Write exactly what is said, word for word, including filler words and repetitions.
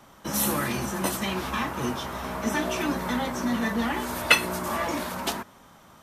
stories in the same package. Is that true with Emmet Nehader?